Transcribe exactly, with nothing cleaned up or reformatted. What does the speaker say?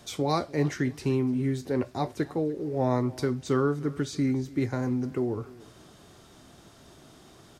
SWAT entry team used an optical wand to observe the proceedings behind the door.